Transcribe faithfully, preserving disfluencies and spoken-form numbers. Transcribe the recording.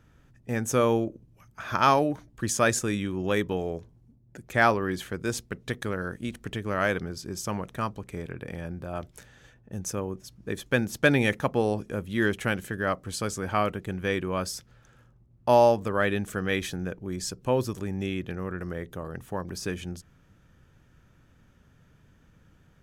And so how precisely you label the calories for this particular, each particular item is, is somewhat complicated. And uh, and so they've been spending a couple of years trying to figure out precisely how to convey to us all the right information that we supposedly need in order to make our informed decisions.